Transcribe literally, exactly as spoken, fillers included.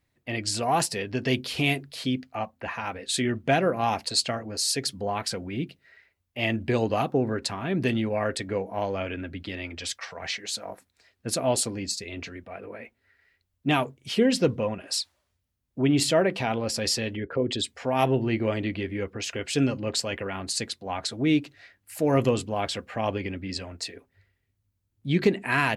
and exhausted that they can't keep up the habit. So you're better off to start with six blocks a week and build up over time than you are to go all out in the beginning and just crush yourself. This also leads to injury, by the way. Now, here's the bonus. When you start at Catalyst, I said your coach is probably going to give you a prescription that looks like around six blocks a week. Four of those blocks are probably going to be zone two. You can add